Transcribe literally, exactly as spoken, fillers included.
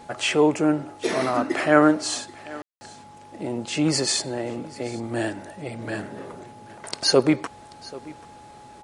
our children, on our parents. In Jesus' name, amen. Amen. So be... So be